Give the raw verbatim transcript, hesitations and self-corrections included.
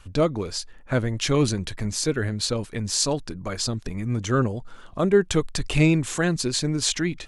Douglas, having chosen to consider himself insulted by something in the journal, undertook to cane Francis in the street.